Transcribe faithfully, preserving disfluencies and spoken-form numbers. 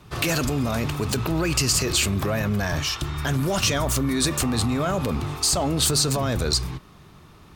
Gettable night with the greatest hits from Graham Nash. And watch out for music from his new album, Songs for Survivors.